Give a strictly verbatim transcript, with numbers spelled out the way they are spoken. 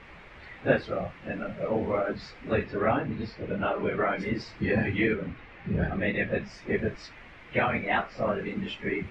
That's right, and uh, all roads lead to Rome. You just got to know where Rome is yeah. for you. And yeah. I mean, if it's if it's going outside of industry